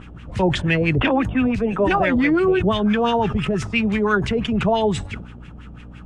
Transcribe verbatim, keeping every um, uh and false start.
folks made. Don't you even go no, there. No, you? Well, no, because see, we were taking calls